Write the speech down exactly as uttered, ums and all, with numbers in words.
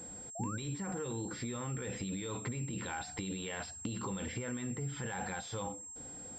Dicha producción recibió críticas tibias y comercialmente fracasó.